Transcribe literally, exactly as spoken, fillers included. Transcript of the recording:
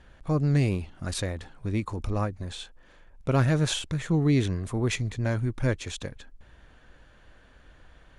"Pardon me," I said, with equal politeness, "but I have a special reason for wishing to know who purchased it."